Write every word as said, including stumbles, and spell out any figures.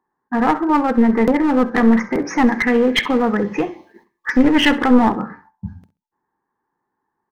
Рогволод недовірливо примостився на краєчку лавиці, Хміль же промовив: